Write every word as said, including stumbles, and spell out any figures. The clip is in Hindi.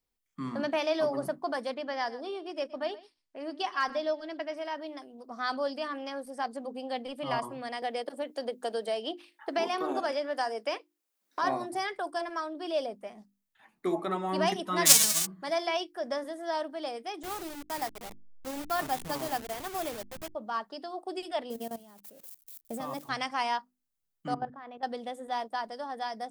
तो मैं हम्म। पहले लोगों अपन। सबको बजट ही बता दूंगी, क्योंकि देखो भाई, क्योंकि आधे लोगों ने पता चला अभी न- हाँ बोल दिया, हमने उस हिसाब से बुकिंग कर दी, फिर लास्ट में हाँ, मना कर दिया तो फिर तो दिक्कत हो जाएगी। तो वो पहले हम तो उनको है। बजट बता देते हैं, और उनसे हाँ, ना टोकन अमाउंट भी ले लेते हैं टोकन कि अमाउंट भाई कितना इतना लेना देना। था? मतलब लाइक दस दस हजार रुपये ले लेते हैं, जो रूम का लग रहा है, रूम का और बस अच्छा। का जो लग रहा है ना वो ले लेते हैं। देखो बाकी तो वो खुद ही कर लेंगे वहीं आके, जैसे हमने हाँ। खाना खाया, तो अगर हम्म। खाने का बिल दस हजार का आता है तो हजार दस